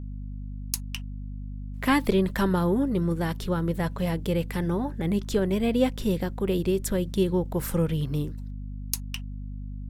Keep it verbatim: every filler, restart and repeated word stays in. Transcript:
Catherine Kamau nĩ mũthaki wa mĩthako ya ngerekano na nĩ kĩonereria kĩega kũrĩ airĩtu aingĩ gũkũ bũrũri-inĩ.